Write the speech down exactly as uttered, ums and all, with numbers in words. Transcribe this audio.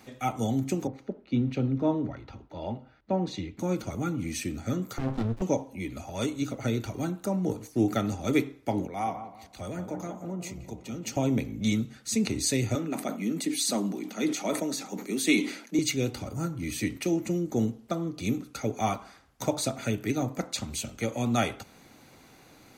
押往中國福建晉江圍頭港，當時該台灣漁船響靠近中國沿海以及係台灣金門附近海域捕獲啦。台灣國家安全局長蔡明彥星期四響立法院接受媒體採訪時候表示，呢次嘅台灣漁船遭中共登檢扣押，確實係比較不尋常嘅案例。